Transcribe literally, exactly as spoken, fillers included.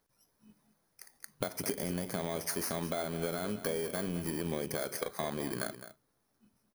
وقتی که عینکم از چشام برمیدارم دقیقا اینجوری محیط اطرافم میبینم.